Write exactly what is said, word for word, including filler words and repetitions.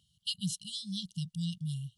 It was Cal Luck that brought me.